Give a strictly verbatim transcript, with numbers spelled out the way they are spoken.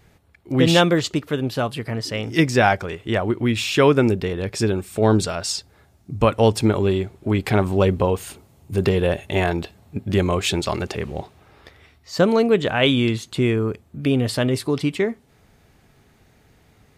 we the numbers sh- speak for themselves, you're kind of saying. Exactly. Yeah, we, we show them the data because it informs us, but ultimately we kind of lay both the data and the emotions on the table. Some language I use too, being a Sunday school teacher,